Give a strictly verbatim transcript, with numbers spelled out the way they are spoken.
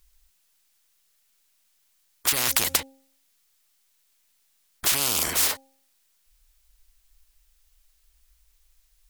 Jacket. Jeans.